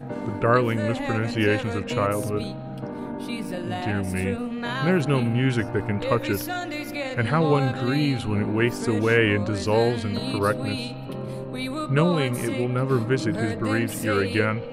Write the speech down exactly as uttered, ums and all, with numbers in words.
The darling mispronunciations of childhood. Dear me, there is no music that can touch it, and how one grieves when it wastes away and dissolves into correctness, knowing it will never visit his bereaved ear again.